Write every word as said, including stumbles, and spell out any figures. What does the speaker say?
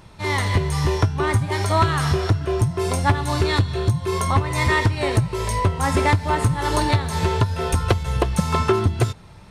Majikan Koa segala munyang, mamanya Nadir, majikan Koa segala munyang.